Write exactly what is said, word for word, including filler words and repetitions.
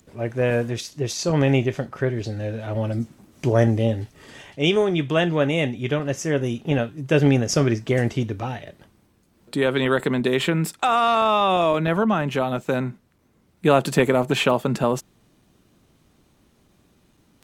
Like the there's there's so many different critters in there that I want to blend in. And even when you blend one in, you don't necessarily, you know, it doesn't mean that somebody's guaranteed to buy it. Do you have any recommendations? Oh, never mind, Jonathan. You'll have to take it off the shelf and tell us.